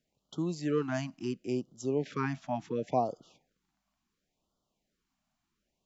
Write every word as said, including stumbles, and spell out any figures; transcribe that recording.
two zero nine eight eight zero five four four five.